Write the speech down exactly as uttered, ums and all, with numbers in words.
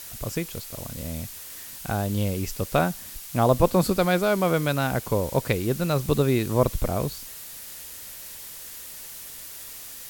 Asi čo stalo, nie, a nie je istota. No ale potom sú tam aj zaujímavé mená ako, OK, jedenásťbodový WordPress,